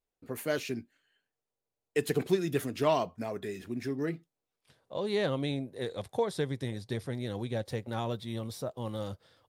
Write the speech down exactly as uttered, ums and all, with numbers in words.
profession, it's a completely different job nowadays. Wouldn't you agree? Oh yeah, I mean, of course, everything is different. You know, we got technology on the on a